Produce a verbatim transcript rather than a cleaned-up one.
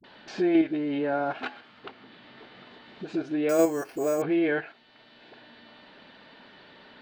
See the, uh, this is the overflow here.